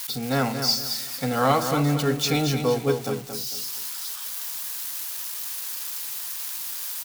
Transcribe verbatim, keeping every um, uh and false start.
nouns and are often interchangeable with them.